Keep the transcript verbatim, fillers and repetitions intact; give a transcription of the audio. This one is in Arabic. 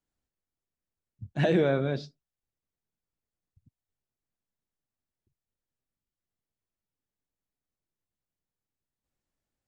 ايوه يا باشا.